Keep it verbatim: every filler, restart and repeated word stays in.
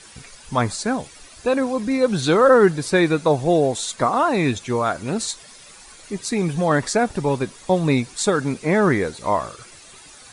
myself, that it would be absurd to say that the whole sky is gelatinous. It seems more acceptable that only certain areas are.